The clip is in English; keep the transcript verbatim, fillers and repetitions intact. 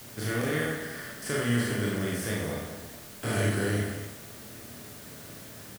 Because earlier, seven years could have been really single. I agree.